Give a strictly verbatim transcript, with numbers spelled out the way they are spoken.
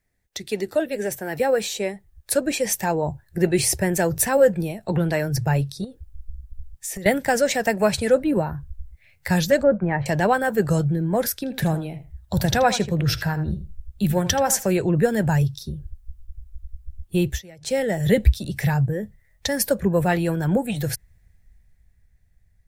Czy kiedykolwiek zastanawiałeś się, co by się stało, gdybyś spędzał całe dnie oglądając bajki? Syrenka Zosia tak właśnie robiła. Każdego dnia siadała na wygodnym morskim tronie, otaczała się poduszkami i włączała swoje ulubione bajki. Jej przyjaciele, rybki i kraby, często próbowali ją namówić do